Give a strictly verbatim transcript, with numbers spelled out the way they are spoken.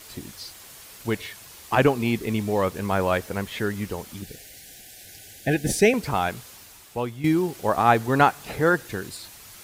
attitudes, which I don't need any more of in my life, and I'm sure you don't either. And at the same time, while you or I, we're not characters